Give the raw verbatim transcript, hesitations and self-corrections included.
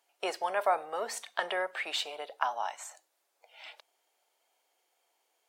He is one of our most underappreciated allies.